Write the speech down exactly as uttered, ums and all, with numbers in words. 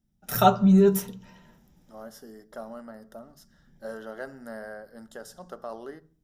trente minutes. Ouais, c'est quand même intense. Euh, j'aurais une, euh, une question. Tu as parlé